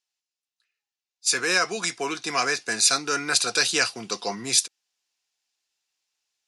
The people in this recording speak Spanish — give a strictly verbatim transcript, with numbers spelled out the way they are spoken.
Se ve a Buggy por última vez pensando en una estrategia junto con míster